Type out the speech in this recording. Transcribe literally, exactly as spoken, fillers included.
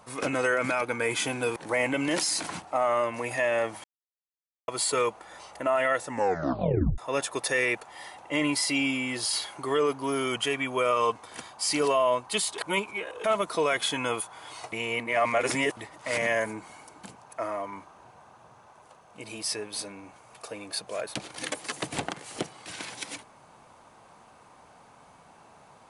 Another amalgamation of randomness. Um, we have lava soap, an I R thermometer, electrical tape, N E Cs, Gorilla Glue, J B Weld, Seal All, just I mean, kind of a collection of the magazine and um, adhesives and cleaning supplies.